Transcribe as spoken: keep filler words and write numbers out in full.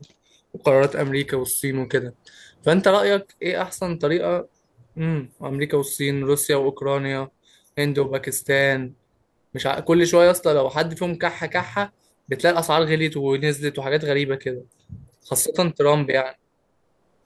وقرارات امريكا والصين وكده. فانت رايك ايه احسن طريقه؟ امم امريكا والصين، روسيا واوكرانيا، هند وباكستان. مش ع... كل شويه يا اسطى لو حد فيهم كحه كحه بتلاقي الاسعار غليت ونزلت وحاجات غريبه كده، خاصه ترامب يعني.